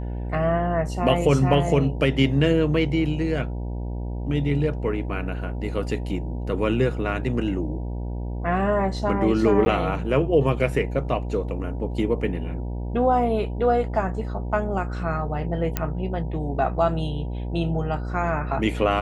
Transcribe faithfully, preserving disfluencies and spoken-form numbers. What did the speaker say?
อ่าใช่บางคนใช่บางคนไปดินเนอร์ไม่ได้เลือกไม่ได้เลือกปริมาณอาหารที่เขาจะกินแต่ว่าเลือกร้านที่มันหรูอ่าใช่มันดูหรูใช่ หราแล้วโอมากาเสะก็ตอบโจทย์ตรงนั้นผมคิดว่าเป็นอย่างนั้นด้วยด้วยการที่เขาตั้งราคาไว้มันเลยทำให้มันดูแบบว่ามีมีมูลค่าค่ะมีคลา